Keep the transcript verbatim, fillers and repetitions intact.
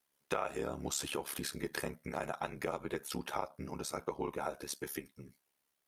Daher muss sich auf diesen Getränken eine Angabe der Zutaten und des Alkoholgehaltes befinden.